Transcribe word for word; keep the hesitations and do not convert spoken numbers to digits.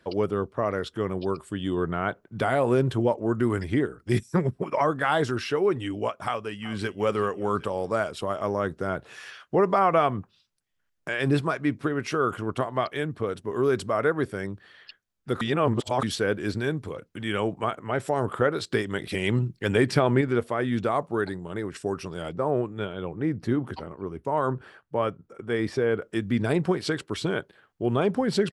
whether a product's going to work for you or not. Dial into what we're doing here. Our guys are showing you what how they use it, whether it worked, all that. So I, I like that. What about um? And this might be premature because we're talking about inputs, but really it's about everything. The you know talk you said is an input. You know, my my farm credit statement came, and they tell me that if I used operating money, which fortunately I don't, and I don't need to because I don't really farm, but they said it'd be nine point six percent. Well, nine point six